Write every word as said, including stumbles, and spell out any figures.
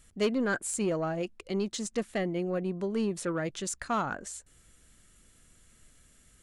They do not see alike, and each is defending what he believes a righteous cause.